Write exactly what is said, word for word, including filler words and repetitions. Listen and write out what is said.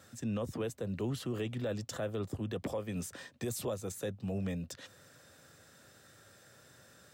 In Northwest and those who regularly travel through the province, this was a sad moment.